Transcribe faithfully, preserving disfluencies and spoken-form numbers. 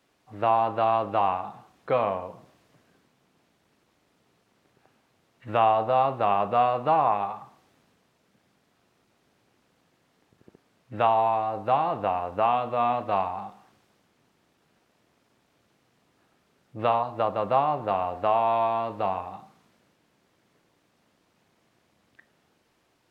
The, the, the, go. The, the, the, the, the. The, the, the, the, the, the. The, the, the, the, the, the, the.